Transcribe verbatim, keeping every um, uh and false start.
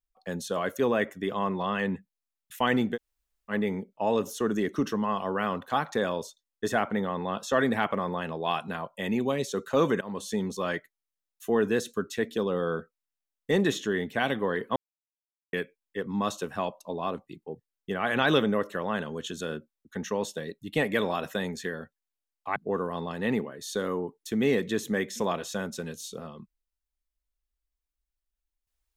And so I feel like the online finding finding all of sort of the accoutrement around cocktails is happening online, starting to happen online a lot now anyway. So COVID almost seems like for this particular industry and category, it it must have helped a lot of people. You know, and I live in North Carolina, which is a control state. You can't get a lot of things here. I order online anyway. So to me, it just makes a lot of sense. And it's, um,